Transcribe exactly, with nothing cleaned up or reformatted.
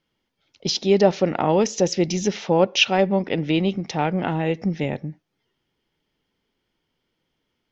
Ich gehe davon aus, dass wir diese Fortschreibung in wenigen Tagen erhalten werden.